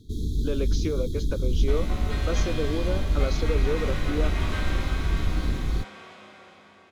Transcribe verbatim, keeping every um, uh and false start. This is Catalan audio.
L'elecció d'aquesta regió va ser deguda a la seva geografia